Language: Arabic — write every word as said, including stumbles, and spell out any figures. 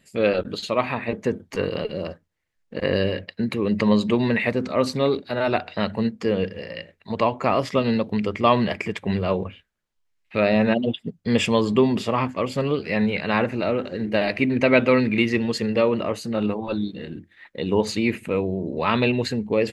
فبصراحة حتة آه، آه، انتوا انت مصدوم من حتة ارسنال. انا لا، انا كنت آه، متوقع اصلا انكم تطلعوا من اتلتيكو من الاول. فيعني انا مش مش مصدوم بصراحة في ارسنال. يعني انا عارف الأر... انت اكيد متابع الدوري الانجليزي الموسم ده، والارسنال اللي هو ال... ال- الوصيف، وعامل موسم كويس